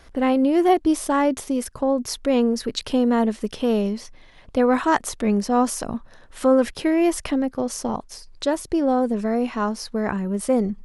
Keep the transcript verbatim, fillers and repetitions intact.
But I knew that besides these cold springs which came out of the caves, there were hot springs also, full of curious chemical salts, just below the very house where I was in.